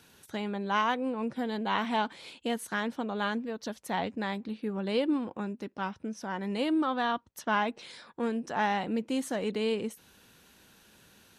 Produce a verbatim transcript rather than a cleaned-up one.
extremen Lagen und können daher jetzt rein von der Landwirtschaft selten eigentlich überleben und die brauchten so einen Nebenerwerbzweig und äh, mit dieser Idee ist